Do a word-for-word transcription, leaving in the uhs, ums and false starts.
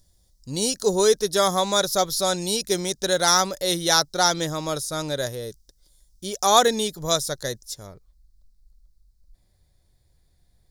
नीक होइत जँ हमर सबसँ नीक मित्र राम एहि यात्रामे हमर सङ्ग रहैत। ई आओर नीक भऽ सकैत छल।